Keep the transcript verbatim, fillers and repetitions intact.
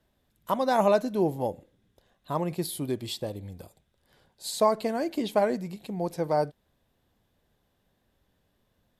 اما در حالت دوم، همونی که سود بیشتری میداد، ساکنای کشورهای دیگه که متوجه